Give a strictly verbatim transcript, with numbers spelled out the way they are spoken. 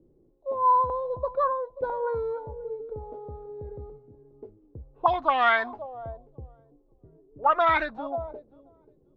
Oh, look at her belly. Oh my god. Hold on. What am I to do?